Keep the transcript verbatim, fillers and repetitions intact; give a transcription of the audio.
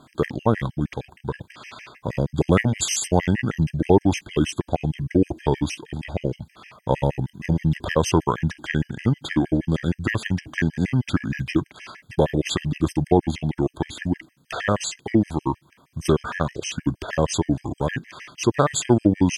that lamb we talked about. Uh, the lamb was slain and blood was placed upon the doorpost of the home. Um, and when the Passover angel came into, when the death angel came into Egypt, the Bible said that if the blood was on the doorpost, he would pass over their house. He would pass over, right? So Passover was